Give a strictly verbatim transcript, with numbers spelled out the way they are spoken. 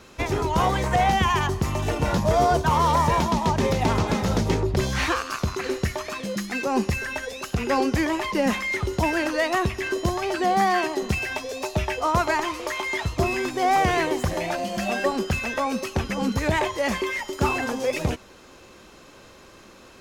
Always there. Oh, Lord, yeah. Ha. I'm gonna, I'm gonna be right there. Always there, always there. All right, always there. I'm gonna, I'm gonna, I'm gonna be right there. Call me, baby.